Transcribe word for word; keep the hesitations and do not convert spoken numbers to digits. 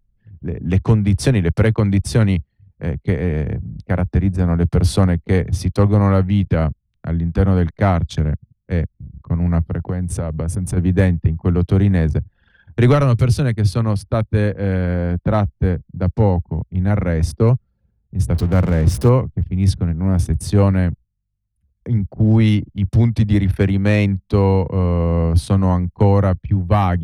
le, le condizioni, le precondizioni eh, che eh, caratterizzano le persone che si tolgono la vita all'interno del carcere e con una frequenza abbastanza evidente in quello torinese, riguardano persone che sono state eh, tratte da poco in arresto, in stato d'arresto, che finiscono in una sezione in cui i punti di riferimento eh, sono ancora più vaghi